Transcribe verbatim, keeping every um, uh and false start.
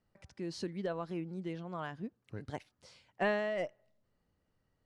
que celui d'avoir réuni des gens dans la rue. Oui. Bref. Euh,